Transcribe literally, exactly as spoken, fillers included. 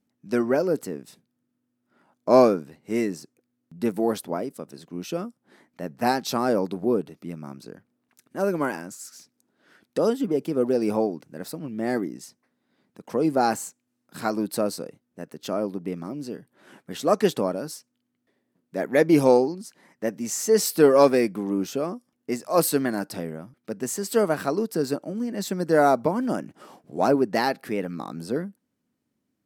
the relative of his divorced wife, of his grusha, that that child would be a mamzer. Now the Gemara asks, does Rabbi Akiva really hold that if someone marries the kroivas chalutzasai, that the child would be a mamzer? Rish Lakish taught us that Rebbe holds that the sister of a grusha is asur min ha'Torah, but the sister of a chalutza is only an asur mid'Rabbanan. Why would that create a mamzer?